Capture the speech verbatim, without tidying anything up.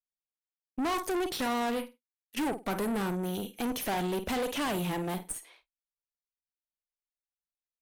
Maten är klar, ropade Nanny en kväll i Pelle Kaj-hemmet.